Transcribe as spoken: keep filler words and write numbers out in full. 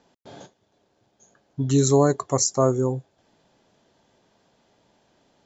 дизлайк поставил